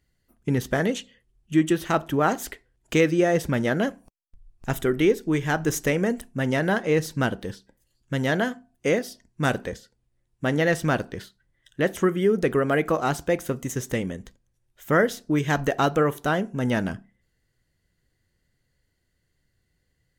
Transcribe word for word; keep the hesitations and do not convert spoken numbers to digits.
In Spanish, you just have to ask, ¿qué día es mañana? After this, we have the statement, mañana es martes. Mañana es martes. Mañana es martes. Let's review the grammatical aspects of this statement. First, we have the adverb of time, mañana.